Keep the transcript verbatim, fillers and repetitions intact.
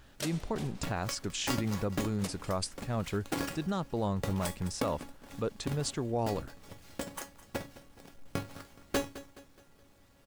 The important task of shooting doubloons across the counter did not belong to Mike himself, but to Mister Waller.